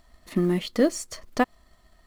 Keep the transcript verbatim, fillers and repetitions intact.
möchtest, dann